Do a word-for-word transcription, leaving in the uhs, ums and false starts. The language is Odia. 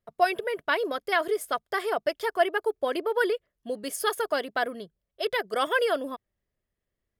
ଆପଏଣ୍ଟମେଣ୍ଟ ପାଇଁ ମତେ ଆହୁରି ସପ୍ତାହେ ଅପେକ୍ଷା କରିବାକୁ ପଡ଼ିବ ବୋଲି ମୁଁ ବିଶ୍ୱାସ କରିପାରୁନି । ଏଇଟା ଗ୍ରହଣୀୟ ନୁହଁ ।